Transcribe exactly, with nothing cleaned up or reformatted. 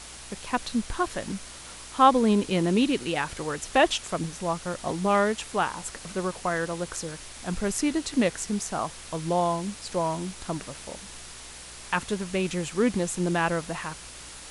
But Captain Puffin, hobbling in immediately afterwards, fetched from his locker a large flask of the required elixir, and proceeded to mix himself a long, strong tumblerful. After the Major's rudeness in the matter of the half